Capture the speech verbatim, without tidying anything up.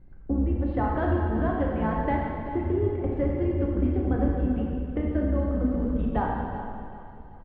उं'दी पशाका गी पूरा करने आस्तै सटीक एक्सैसरी तुप्पने च मदद कीती ते संदोख मसूस कीता।